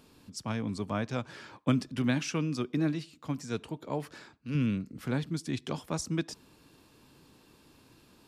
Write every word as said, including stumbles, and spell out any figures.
zwei und so weiter. Und du merkst schon, so innerlich kommt dieser Druck auf, hm, vielleicht müsste ich doch was mit